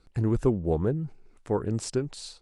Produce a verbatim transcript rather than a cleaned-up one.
And with a woman, for instance,